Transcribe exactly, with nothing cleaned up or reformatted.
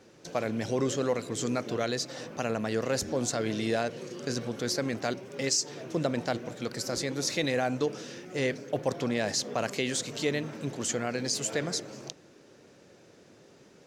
Para el mejor uso de los recursos naturales, para la mayor responsabilidad desde el punto de vista ambiental es fundamental, porque lo que está haciendo es generando eh, oportunidades para aquellos que quieren incursionar en estos temas.